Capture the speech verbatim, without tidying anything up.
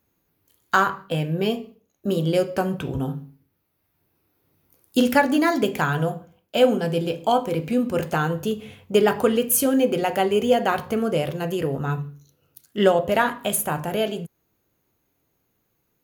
A M mille ottantuno. Il Cardinal Decano è una delle opere più importanti della collezione della Galleria d'Arte Moderna di Roma. L'opera è stata realizzata